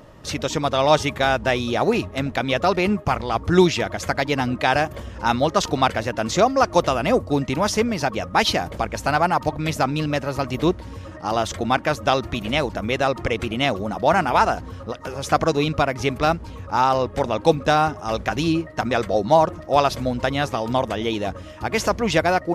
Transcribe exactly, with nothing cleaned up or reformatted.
Situació meteorològica d'ahir avui. Hem canviat el vent per la pluja que està caient encara a moltes comarques. I atenció amb la cota de neu, continua sent més aviat baixa, perquè està nevant a poc més de mil metres d'altitud a les comarques del Pirineu, també del Prepirineu. Una bona nevada. S'està produint, per exemple, al Port del Comte, al Cadí, també al Boumort o a les muntanyes del nord de Lleida. Aquesta pluja cada